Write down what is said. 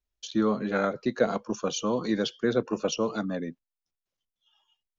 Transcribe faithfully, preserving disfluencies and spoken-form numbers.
promoció jeràrquica a professor i després a professor emèrit.